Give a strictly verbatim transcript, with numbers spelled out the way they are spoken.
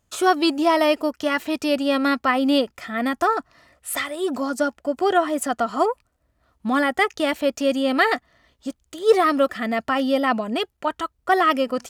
विश्वविद्यालयको क्याफेटेरियामा पाइने खाना त साह्रै गजबको पो रहेछ त हौ! मलाई त क्याफेटेरियामा यति राम्रो खाना पाइएला भन्ने पटक्क लागेको थिएन।